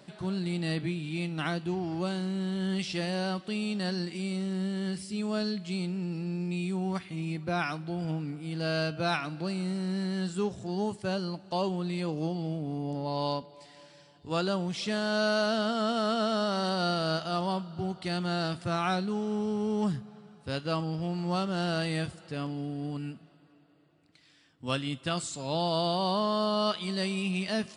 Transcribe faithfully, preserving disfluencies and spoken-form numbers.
كل نبي عدوا شياطين الإنس والجن يوحي بعضهم إلى بعض زخرف القول غرورا ولو شاء ربك ما فعلوه فذرهم وما يفترون ولتصغى إليه أفئدة